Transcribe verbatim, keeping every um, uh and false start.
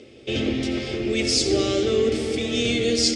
We've swallowed fears.